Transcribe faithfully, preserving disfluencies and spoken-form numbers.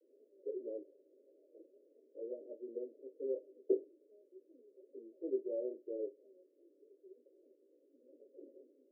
Pretty much. I won't have you lunch for it. You should have gone, so